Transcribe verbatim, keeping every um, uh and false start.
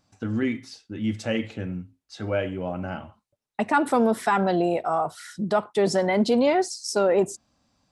the route that you've taken to where you are now? I come from a family of doctors and engineers, so it's